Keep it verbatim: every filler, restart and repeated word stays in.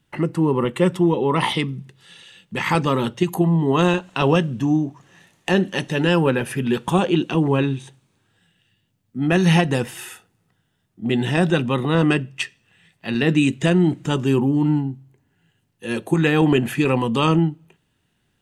ورحمة وبركاته، وأرحب بحضراتكم، وأود أن أتناول في اللقاء الأول ما الهدف من هذا البرنامج الذي تنتظرون كل يوم في رمضان،